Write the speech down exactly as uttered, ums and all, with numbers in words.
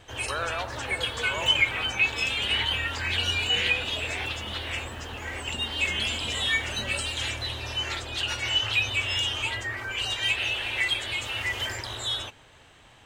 Where else can it grow?